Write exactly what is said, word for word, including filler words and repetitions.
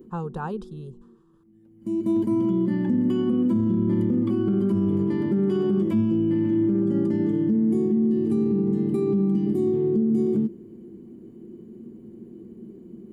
How died he?